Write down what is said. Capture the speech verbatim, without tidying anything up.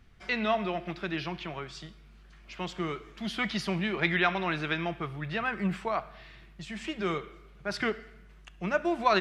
énorme de rencontrer des gens qui ont réussi. Je pense que tous ceux qui sont venus régulièrement dans les événements peuvent vous le dire, même une fois. Il suffit de... Parce que on a beau voir